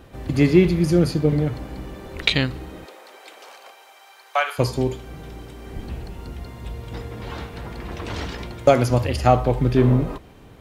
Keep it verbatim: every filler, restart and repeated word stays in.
Die D D-Division ist hier bei mir. Okay. Beide fast tot. Ich sagen, das macht echt hart Bock mit dem